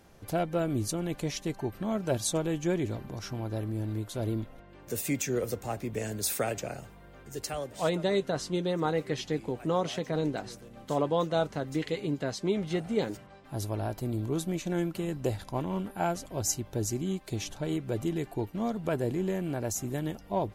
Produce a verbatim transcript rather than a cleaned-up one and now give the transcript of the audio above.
طبع میزان کشت کوکنار در سال جاری را با شما در میان میگذاریم. The future of the poppy ban is fragile. آینده تصمیم منع کشت کوکنار شکننده است. طالبان در تطبیق این تصمیم جدی‌اند. از ولایت نیمروز میشنویم که دهقانان از آسیب پذیری کشت‌های بدیل کوکنار به دلیل نرسیدن آب